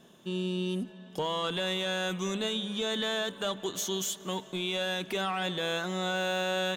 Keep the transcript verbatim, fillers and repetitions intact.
قال يا بني لا تقصص رؤياك على